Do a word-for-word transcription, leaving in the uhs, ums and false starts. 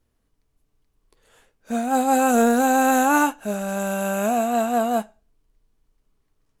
Ah, ah, ah.